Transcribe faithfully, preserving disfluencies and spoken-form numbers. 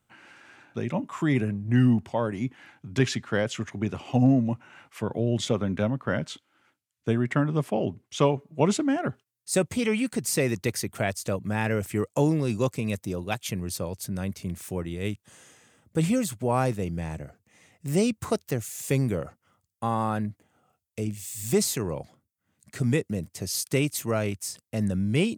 They don't create a new party, Dixiecrats, which will be the home for old Southern Democrats. They return to the fold. So what does it matter? So, Peter, you could say that Dixiecrats don't matter if you're only looking at the election results in nineteen forty-eight. But here's why they matter. They put their finger on a visceral commitment to states' rights and the maintenance